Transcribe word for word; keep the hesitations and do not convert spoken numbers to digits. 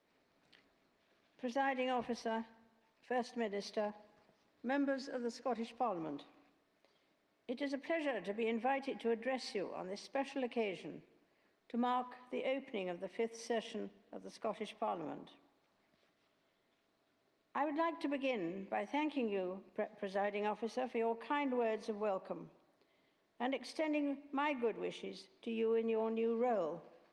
Presiding Officer, First Minister, members of the Scottish Parliament, it is a pleasure to be invited to address you on this special occasion to mark the opening of the fifth session of the Scottish Parliament. I would like to begin by thanking you, Presiding Officer, for your kind words of welcome and extending my good wishes to you in your new role